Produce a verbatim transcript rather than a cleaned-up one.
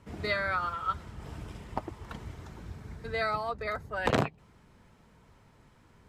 They're uh, they're all barefoot.